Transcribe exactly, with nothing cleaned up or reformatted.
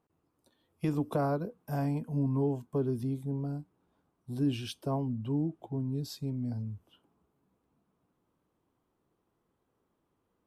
Educar em um novo paradigma de gestão do conhecimento